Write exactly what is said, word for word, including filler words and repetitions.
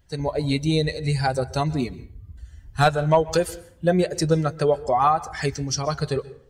المؤيدين لهذا التنظيم. هذا الموقف لم يأتي ضمن التوقعات، حيث مشاركة